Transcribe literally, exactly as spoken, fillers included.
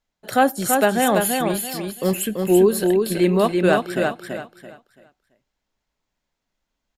trace disparaît ensuite, on suppose qu'il est mort peu après.